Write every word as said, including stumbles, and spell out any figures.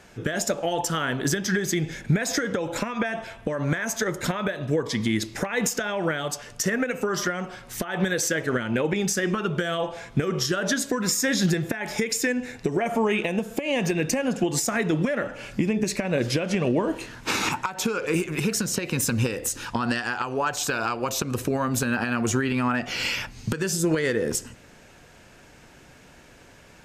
The best of all time is introducing Mestre do Combat, or Master of Combat in Portuguese. Pride style rounds, ten minute first round, five minute second round. No being saved by the bell, no judges for decisions. In fact, Hickson, the referee, and the fans in attendance will decide the winner. Do you think this kind of judging will work? I took Hickson's taking some hits on that. I watched uh, I watched some of the forums and, and I was reading on it, but this is the way it is.